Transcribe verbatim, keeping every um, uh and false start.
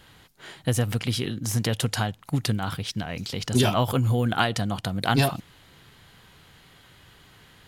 Das ist ja wirklich, das sind ja total gute Nachrichten eigentlich, dass ja. man auch im hohen Alter noch damit anfangen. Ja.